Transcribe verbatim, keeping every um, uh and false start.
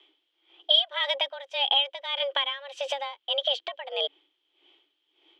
ഈ ഭാഗത്തെക്കുറിച്ച് എഴുത്തുകാരൻ പരാമർശിച്ചത് എനിക്ക് ഇഷ്ടപ്പെടുന്നില്ല.